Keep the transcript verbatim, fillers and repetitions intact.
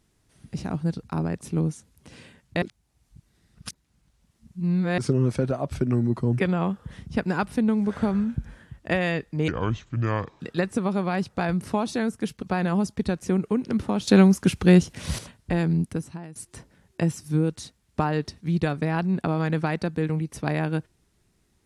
Ich auch nicht arbeitslos. Ähm, Hast du noch eine fette Abfindung bekommen? Genau. Ich habe eine Abfindung bekommen. Äh, nee. Ja, ich bin ja Letzte Woche war ich beim Vorstellungsgespräch, bei einer Hospitation und einem Vorstellungsgespräch. Ähm, das heißt, es wird bald wieder werden, aber meine Weiterbildung, die zwei Jahre